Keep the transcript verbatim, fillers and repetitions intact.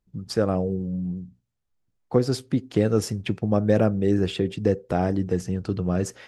sei lá, um coisas pequenas, assim, tipo uma mera mesa cheia de detalhe, desenho e tudo mais.